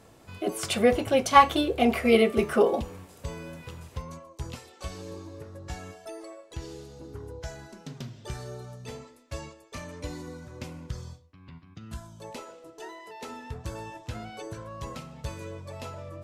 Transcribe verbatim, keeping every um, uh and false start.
It's terrifically tacky and creatively cool.